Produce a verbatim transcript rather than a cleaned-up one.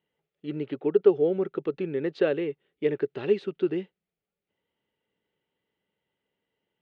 இன்னைக்கு கொடுத்த ஹோம்வொர்க்க பத்தி நினைச்சாலே எனக்கு தலை சுத்துதே.